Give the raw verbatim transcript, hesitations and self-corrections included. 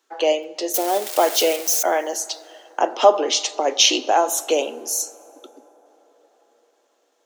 game designed by James Ernest and published by Cheap Ass Games.